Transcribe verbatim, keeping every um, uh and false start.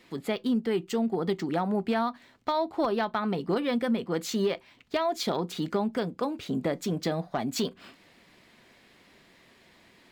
在应对中国的主要目标，包括要帮美国人跟美国企业要求提供更公平的竞争环境。